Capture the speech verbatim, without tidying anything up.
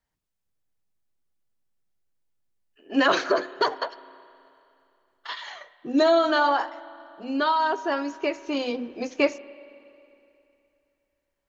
Não, não, não. Nossa, me esqueci. Me esqueci.